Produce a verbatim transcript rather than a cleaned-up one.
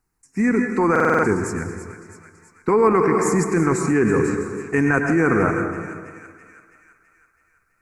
Existir toda esencia, todo lo que existe en los cielos, en la tierra,